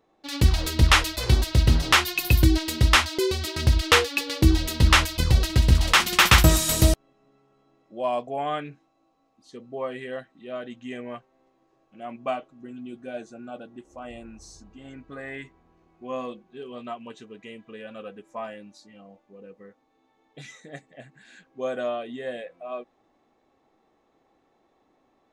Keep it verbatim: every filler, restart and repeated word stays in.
Wagwan, it's your boy here, Yardy Gamer, and I'm back bringing you guys another Defiance gameplay. Well, it was not much of a gameplay, another Defiance, you know, whatever. But uh, yeah, uh,